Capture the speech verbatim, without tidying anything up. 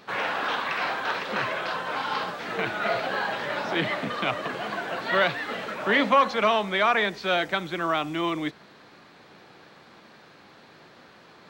See, you know, for, for you folks at home, the audience uh, comes in around noon. We